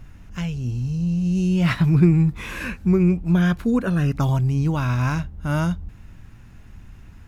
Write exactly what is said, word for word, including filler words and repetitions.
ไอ้มึงมึงมาพูดอะไรตอนนี้วะฮะ